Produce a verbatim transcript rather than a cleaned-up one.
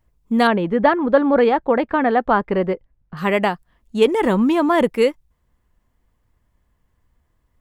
நான் இதுதான் முதல் முறையா கொடைக்கானல பாக்குறது. அடடா, என்ன ரம்மியமா இருக்கு!